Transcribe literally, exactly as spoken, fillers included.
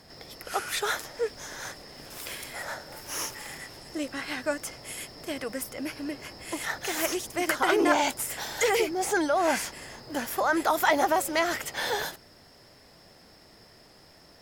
Ich glaub schon. Lieber Herrgott, der du bist im Himmel, geheiligt werde dein Name. Jetzt, wir müssen los, bevor im Dorf einer was merkt.